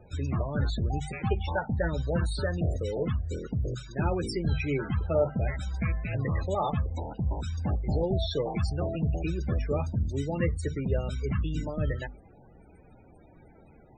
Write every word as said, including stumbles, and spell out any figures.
B minor, so we need to pitch that down one semitone. Now it's in G, perfect. And the clap is also, it's not in key, the track. We want it to be um, in E minor now.